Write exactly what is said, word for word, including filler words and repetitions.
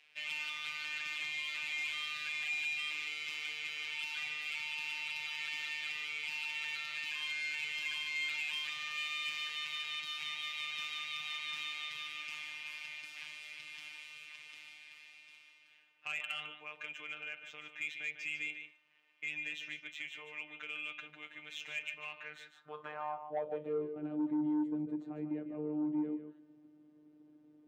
Hi and welcome to another episode of Peacemake T V. In this Reaper tutorial we're going to look at working with stretch markers, what they are, what they do, and how we can use them to tidy up our audio.